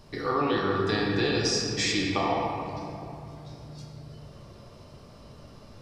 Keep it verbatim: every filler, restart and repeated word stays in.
Earlier than this, she thought.